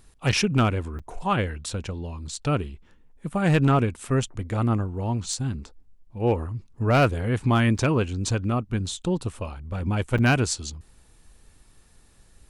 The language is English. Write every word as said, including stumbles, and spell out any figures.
I should not have required such a long study if I had not at first begun on a wrong scent, or, rather, if my intelligence had not been stultified by my fanaticism.